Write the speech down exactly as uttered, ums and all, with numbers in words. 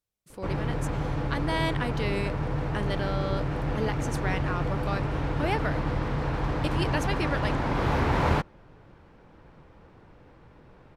forty minutes, and then I do a little Alexis Ren ab workout. However, if you that's my favorite like